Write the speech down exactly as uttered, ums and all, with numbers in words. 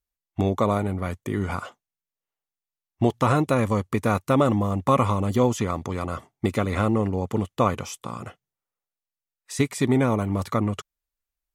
muukalainen väitti yhä. Mutta häntä ei voi pitää tämän maan parhaana jousiampujana, mikäli hän on luopunut taidostaan. Siksi minä olen matkannut